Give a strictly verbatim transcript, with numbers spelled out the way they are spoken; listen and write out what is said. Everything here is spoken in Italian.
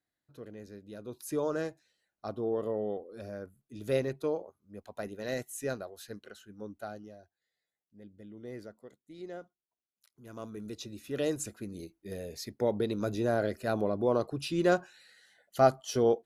torinese di adozione, adoro eh, il Veneto, mio papà è di Venezia, andavo sempre su in montagna nel Bellunese a Cortina, mia mamma invece di Firenze, quindi eh, si può ben immaginare che amo la buona cucina. Faccio